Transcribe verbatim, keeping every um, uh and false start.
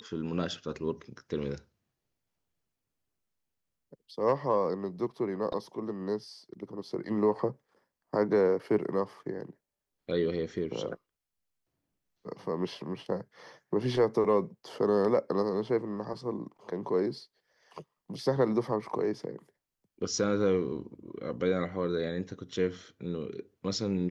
في المناقشة بتاعت الورك الترم ده؟ بصراحة إن الدكتور ينقص كل الناس اللي كانوا سارقين لوحة حاجة fair enough يعني. ايوه هي فير ف... بصراحة. فمش مش ع- مفيش اعتراض. فأنا لأ، أنا أنا شايف إن حصل كان كويس، بس إحنا الدفعة مش كويسة يعني. بس انا زي- بعيد عن الحوار ده، يعني انت كنت شايف انه مثلا